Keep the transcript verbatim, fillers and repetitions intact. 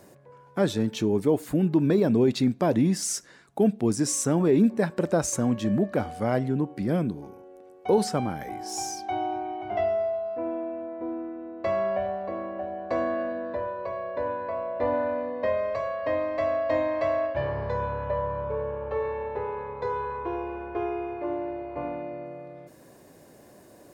A gente ouve ao fundo Meia-Noite em Paris, composição e interpretação de Mu Carvalho no piano. Ouça mais.